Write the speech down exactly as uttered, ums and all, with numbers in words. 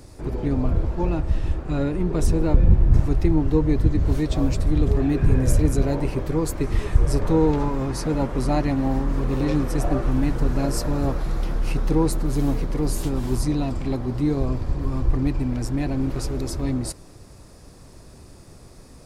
pod vplivom alkohola in pa seveda v tem obdobju tudi povečano število prometnih nesreč zaradi hitrosti. Zato seveda opozarjamo udeležence v cestnem prometu, da svojo hitrost oziroma hitrost vozila prilagodijo prometnim razmeram in pa seveda svojim izkušnjam.